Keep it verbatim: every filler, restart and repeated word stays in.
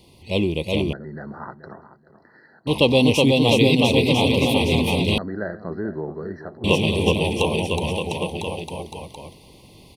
Előre kell menni, nem hátra. Notabene, ami lehet az ő dolga is, hát oda megy, oda akar.